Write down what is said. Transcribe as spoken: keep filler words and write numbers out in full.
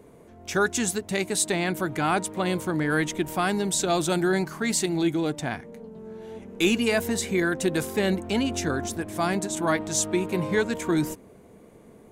Churches that take a stand for God's plan for marriage could find themselves under increasing legal attack. A D F is here to defend any church that finds its right to speak and hear the truth